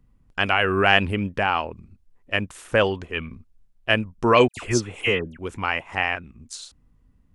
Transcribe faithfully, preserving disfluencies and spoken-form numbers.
And I ran him down, and felled him, and broke his head with my hands.